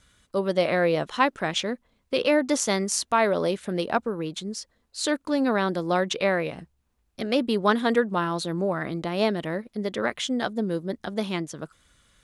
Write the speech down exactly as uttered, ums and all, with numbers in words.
Over the area of high pressure, the air descends spirally from the upper regions, circling around a large area. It may be one hundred miles or more in diameter in the direction of the movement of the hands of a